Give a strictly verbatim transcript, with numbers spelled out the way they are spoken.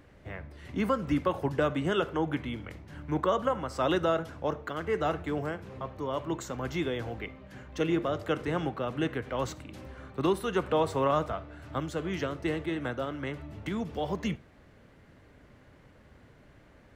हैं। इवन दीपक हुड्डा भी हैं लखनऊ की टीम में। मुकाबला मसालेदार और कांटेदार क्यों है अब तो आप लोग समझ ही गए होंगे। चलिए बात करते हैं मुकाबले के टॉस की। तो दोस्तों जब टॉस हो रहा था हम सभी जानते हैं कि मैदान में ड्यू बहुत ही